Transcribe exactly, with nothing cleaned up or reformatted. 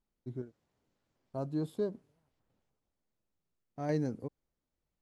Radyosu aynen.